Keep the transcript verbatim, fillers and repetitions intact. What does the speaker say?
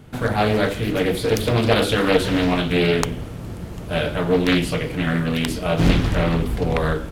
for how you actually, like if, if someone's got a service and they want to do a, a release, like a canary release of new code for